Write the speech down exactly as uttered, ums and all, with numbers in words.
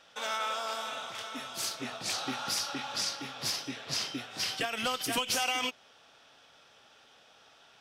گر لطف و کرم